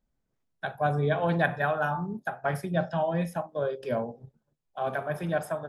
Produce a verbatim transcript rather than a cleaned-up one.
Tặng quà gì á? Ôi nhặt nhẽo lắm, tặng bánh sinh nhật thôi, xong rồi kiểu ờ, tặng bánh sinh nhật xong rồi